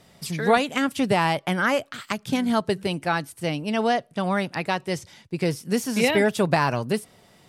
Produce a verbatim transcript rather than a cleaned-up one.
right after that. And I, I can't help but think God's saying, you know what? Don't worry. I got this, because this is a yeah. spiritual battle. This